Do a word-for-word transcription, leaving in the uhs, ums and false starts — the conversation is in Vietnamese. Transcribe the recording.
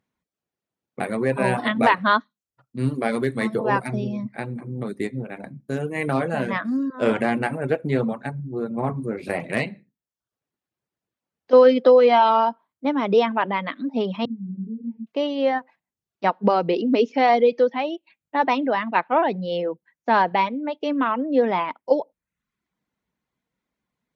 Bạn có biết, Ồ, a, ăn bạn vặt hả? ừm, bạn có biết mấy Ăn chỗ vặt thì, ăn à ăn ăn nổi tiếng ở Đà Nẵng? Tớ nghe nói Đà là Nẵng, ở ơ Đà Nẵng là rất nhiều món ăn vừa ngon vừa rẻ đấy. Tôi tôi, ơ, nếu mà đi ăn vặt Đà Nẵng thì hay cái, ơ, dọc bờ biển Mỹ Khê đi, tôi thấy nó bán đồ ăn vặt rất là nhiều, xong rồi bán mấy cái món như là ú